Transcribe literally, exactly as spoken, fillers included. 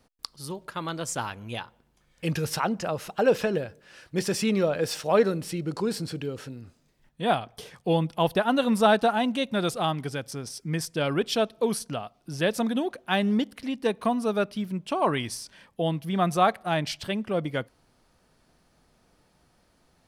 So kann man das sagen, ja. Interessant auf alle Fälle. Mister Senior, es freut uns, Sie begrüßen zu dürfen. Ja, und auf der anderen Seite ein Gegner des Armengesetzes, Mister Richard Oastler. Seltsam genug, ein Mitglied der konservativen Tories und wie man sagt, ein strenggläubiger